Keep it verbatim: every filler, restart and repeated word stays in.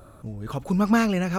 โอ้ยขอบคุณมากๆเลยนะครับ